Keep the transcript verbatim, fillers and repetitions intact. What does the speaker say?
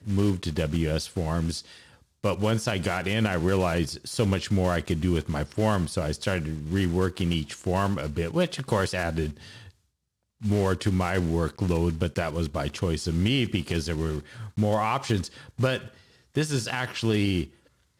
move to W S Forms. But once I got in, I realized so much more I could do with my form. So I started reworking each form a bit, which of course added more to my workload, but that was by choice of me because there were more options. But this is actually